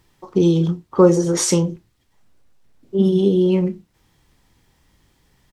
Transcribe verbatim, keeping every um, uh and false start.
e coisas assim. E